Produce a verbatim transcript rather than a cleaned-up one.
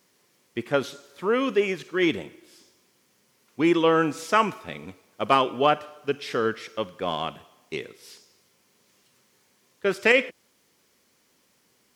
Because through these greetings, we learn something about what the church of God is. Because take